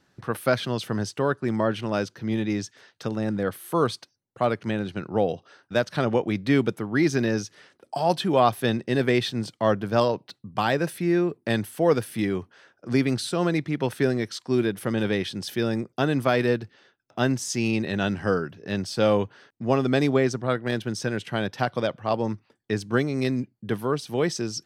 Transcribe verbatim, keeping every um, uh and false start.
professionals from historically marginalized communities to land their first product management role. That's kind of what we do. But the reason is all too often innovations are developed by the few and for the few, leaving so many people feeling excluded from innovations, feeling uninvited, unseen, and unheard. And so one of the many ways the Product Management Center is trying to tackle that problem is bringing in diverse voices